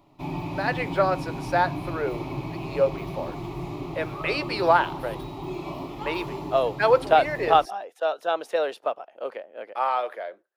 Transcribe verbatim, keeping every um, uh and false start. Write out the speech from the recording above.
Magic Johnson sat through the E O B fart and maybe laughed. Right. Maybe. Oh. Now what's weird is... Popeye. Thomas Taylor's Popeye. Okay, okay. Ah, uh, okay.